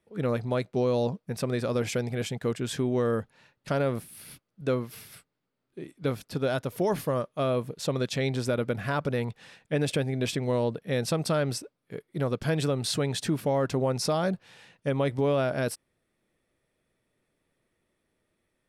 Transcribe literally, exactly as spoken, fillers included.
you know, like Mike Boyle and some of these other strength and conditioning coaches who were kind of the, the to the at the forefront of some of the changes that have been happening in the strength and conditioning world. And sometimes, you know, the pendulum swings too far to one side. And Mike Boyle at